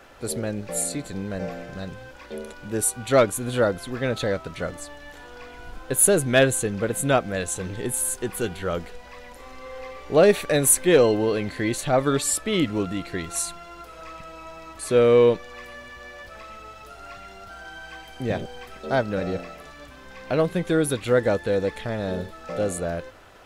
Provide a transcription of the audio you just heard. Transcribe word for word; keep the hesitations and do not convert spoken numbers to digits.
This mencetin, men, men. This drugs, the drugs. We're gonna check out the drugs. It says medicine, but it's not medicine. It's it's a drug. Life and skill will increase, however, speed will decrease. So, yeah, I have no idea. I don't think there is a drug out there that kind of does that.